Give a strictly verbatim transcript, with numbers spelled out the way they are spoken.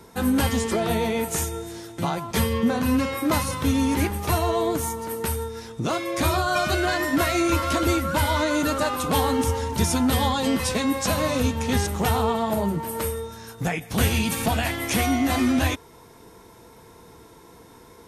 Magistrates, by good men it must be repulsed. The covenant made can be voided at once. Disanoint him, take his crown. They plead for their king and they